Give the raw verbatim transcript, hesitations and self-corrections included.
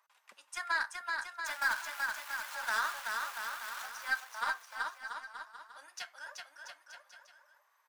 있잖아, 있잖아, 있잖아, 있잖아, 있잖아, 있잖아, 있잖아, 있잖아, 어느 쪽, 어느 쪽, 어느 쪽, 어느 쪽.